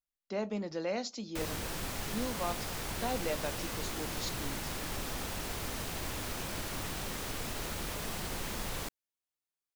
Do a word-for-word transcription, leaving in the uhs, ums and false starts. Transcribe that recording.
Dêr binne de lêste jierren hiel wat deiblêdartikels oer ferskiend.